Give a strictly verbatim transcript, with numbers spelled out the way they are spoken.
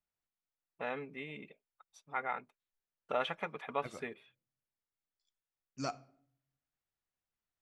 فاهم؟ دي أحسن حاجة عندي. ده شكلك بتحبها في الصيف. لا،